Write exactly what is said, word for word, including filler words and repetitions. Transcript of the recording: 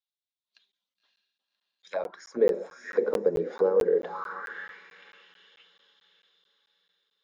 Without Smith, the company floundered.